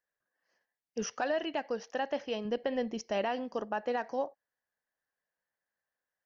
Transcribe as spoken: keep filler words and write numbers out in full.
Euskal Herrirako estrategia independentista eraginkor baterako